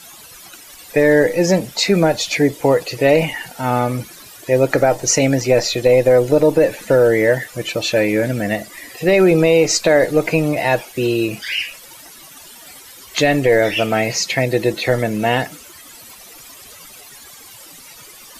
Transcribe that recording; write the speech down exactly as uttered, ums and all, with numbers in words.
There isn't too much to report today. Um, they look about the same as yesterday. They're a little bit furrier, which I'll show you in a minute. Today we may start looking at the gender of the mice, trying to determine that.